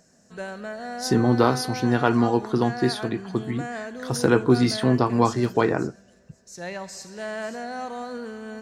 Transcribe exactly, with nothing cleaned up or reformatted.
Ces mandats sont généralement représentés sur les produits grâce à la position d'armoiries royales.